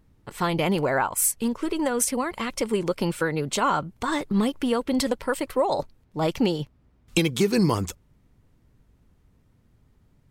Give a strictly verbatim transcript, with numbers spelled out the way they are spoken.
find anywhere else, including those who aren't actively looking for a new job, but might be open to the perfect role, like me. In a given month,